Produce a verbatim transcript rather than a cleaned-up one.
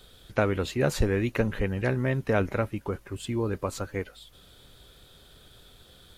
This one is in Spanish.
de alta velocidad se dedican generalmente al tráfico exclusivo de pasajeros.